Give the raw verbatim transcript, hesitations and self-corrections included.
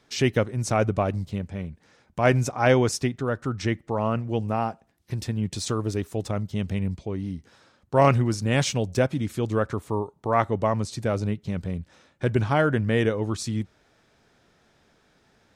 shakeup inside the Biden campaign. Biden's Iowa state director, Jake Braun, will not continue to serve as a full-time campaign employee. Braun, who was national deputy field director for Barack Obama's two thousand eight campaign, had been hired in May to oversee